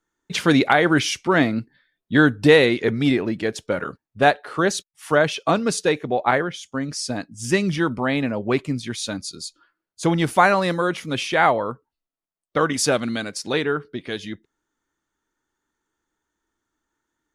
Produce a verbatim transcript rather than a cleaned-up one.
for the Irish Spring, your day immediately gets better. That crisp, fresh, unmistakable Irish Spring scent zings your brain and awakens your senses. So when you finally emerge from the shower, thirty-seven minutes later, because you